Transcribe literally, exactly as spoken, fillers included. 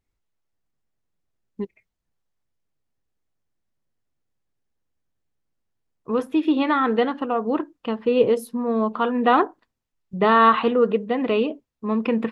بصي، في هنا عندنا في العبور كافيه اسمه كالم داون. ده حلو جدا، رايق، ممكن